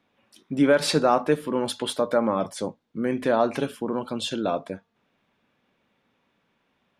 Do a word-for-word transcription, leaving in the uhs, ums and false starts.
Diverse date furono spostate a marzo, mentre altre furono cancellate.